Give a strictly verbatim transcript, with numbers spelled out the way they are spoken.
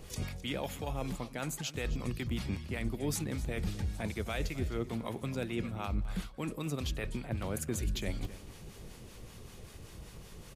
wie auch Vorhaben von ganzen Städten und Gebieten, die einen großen Impact, eine gewaltige Wirkung auf unser Leben haben und unseren Städten ein neues Gesicht schenken.